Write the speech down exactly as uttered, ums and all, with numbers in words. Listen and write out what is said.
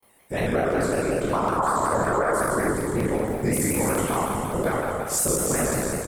and represented by all the rest of the people, they see what I'm talking about. So